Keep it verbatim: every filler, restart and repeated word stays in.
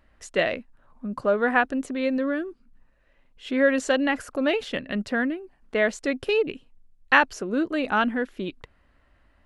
Next day, when Clover happened to be in the room, she heard a sudden exclamation, and turning, there stood Katy, absolutely on her feet.